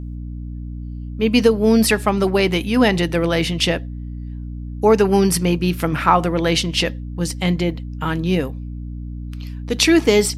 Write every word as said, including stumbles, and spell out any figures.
Maybe the wounds are from the way that you ended the relationship, or the wounds may be from how the relationship was ended on you. The truth is,